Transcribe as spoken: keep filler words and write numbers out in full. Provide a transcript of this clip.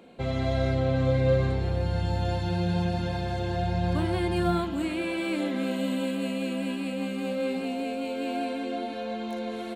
When you're weary,